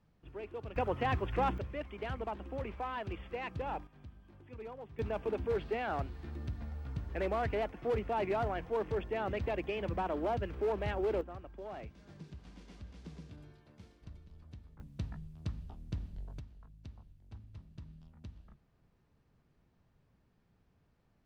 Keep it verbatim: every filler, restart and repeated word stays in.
Breaks open a couple of tackles, crossed the fifty, down to about the forty-five, and he's stacked up. It's going to be almost good enough for the first down. And they mark it at the forty-five-yard line for a first down. Make that a gain of about eleven for Matt Widows on the play.